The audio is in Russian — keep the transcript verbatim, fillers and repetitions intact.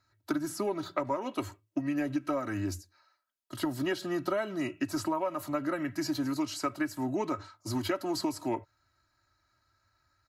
традиционных оборотов «у меня гитара есть». Причем внешне нейтральные, эти слова на фонограмме тысяча девятьсот шестьдесят третьего года звучат у Высоцкого